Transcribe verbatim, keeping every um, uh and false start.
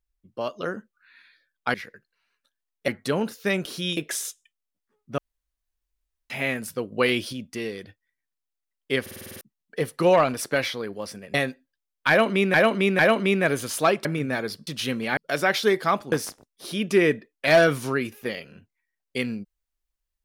Butler. I I don't think he makes the hands the way he did if if Goran especially wasn't in it. And I don't mean I don't mean I don't mean that as a slight. I mean that as to Jimmy. I, as actually a compliment. He did everything in